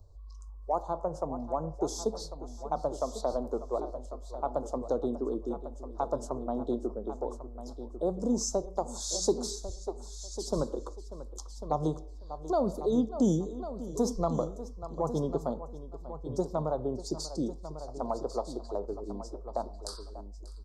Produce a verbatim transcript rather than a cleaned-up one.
What happens from one to six happens from seven to twelve, happens from thirteen to eighteen, happens from nineteen to twenty-four. Every set of six, symmetric. Lovely. Now if eighty, this number, what you need to find? If this number had been sixty, it's a multiple of six like this. Done.